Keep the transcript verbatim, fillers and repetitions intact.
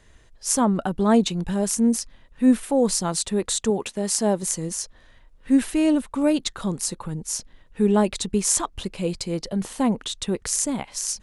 Some obliging persons, who force us to extort their services, who feel of great consequence, who like to be supplicated and thanked to excess,